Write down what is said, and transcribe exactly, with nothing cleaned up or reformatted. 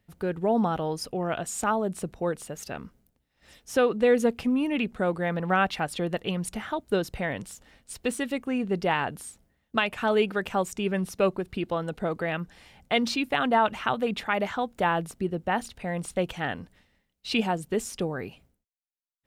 good role models or a solid support system. So there's a community program in Rochester that aims to help those parents, specifically the dads. My colleague Raquel Stevens spoke with people in the program, and she found out how they try to help dads be the best parents they can. She has this story.